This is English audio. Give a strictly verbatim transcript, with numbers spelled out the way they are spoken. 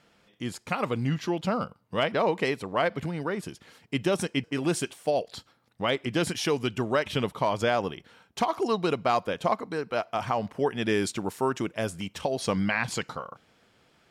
is kind of a neutral term, right? Oh, okay, it's a riot between races. It doesn't it elicit fault, right? It doesn't show the direction of causality. Talk a little bit about that. Talk a bit about how important it is to refer to it as the Tulsa Massacre.